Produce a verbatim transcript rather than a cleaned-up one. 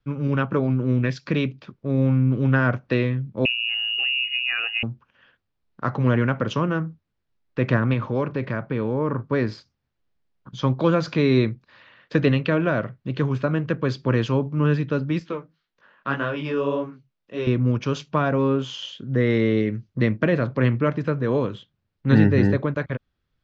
una, pro- un, un script, un, un arte o acumularía una persona, te queda mejor, te queda peor, pues son cosas que se tienen que hablar y que justamente pues por eso, no sé si tú has visto, han habido eh, muchos paros de, de empresas, por ejemplo, artistas de voz. No sé si te diste Ujú. cuenta que